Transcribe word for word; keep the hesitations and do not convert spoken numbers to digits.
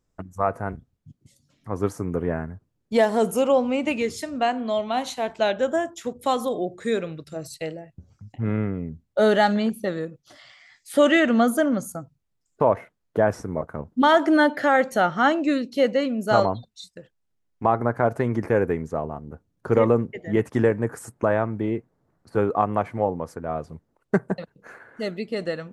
Zaten hazırsındır yani. Ya hazır olmayı da geçtim. Ben normal şartlarda da çok fazla okuyorum bu tarz şeyler. Hmm. Öğrenmeyi seviyorum. Soruyorum, hazır mısın? Sor. Gelsin bakalım. Magna Carta hangi ülkede Tamam. imzalanmıştır? Magna Carta İngiltere'de imzalandı. Tebrik Kralın ederim. yetkilerini kısıtlayan bir söz anlaşma olması lazım. Tebrik ederim.